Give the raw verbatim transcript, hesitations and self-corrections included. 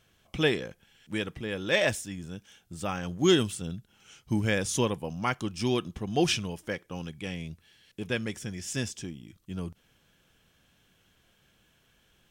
player. We had a player last season, Zion Williamson, who had sort of a Michael Jordan promotional effect on the game, if that makes any sense to you. You know,